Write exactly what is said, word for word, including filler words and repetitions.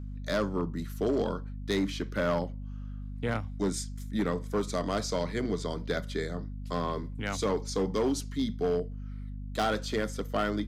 ever before. Dave Chappelle yeah. was, you know, the first time I saw him was on Def Jam. Um, yeah. So, so those people got a chance to finally